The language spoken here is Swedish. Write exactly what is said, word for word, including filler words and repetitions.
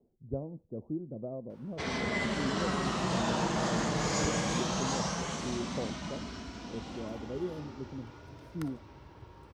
ganska skilda världar. Den här i Karlstad. Och det var ju en liksom stor